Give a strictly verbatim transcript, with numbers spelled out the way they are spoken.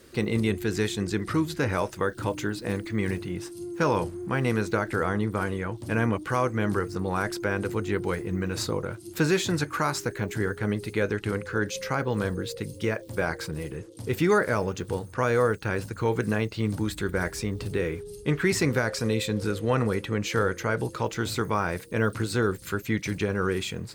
in Indian physicians improves the health of our cultures and communities. Hello, my name is Doctor Arnie Vainio, and I'm a proud member of the Mille Lacs Band of Ojibwe in Minnesota. Physicians across the country are coming together to encourage tribal members to get vaccinated. If you are eligible, prioritize the COVID nineteen booster vaccine today. Increasing vaccinations is one way to ensure our tribal cultures survive and are preserved for future generations.